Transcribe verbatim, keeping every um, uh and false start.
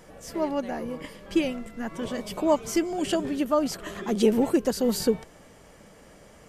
Słowo daję. Piękna to rzecz. Chłopcy muszą być w wojsku, a dziewuchy to są super.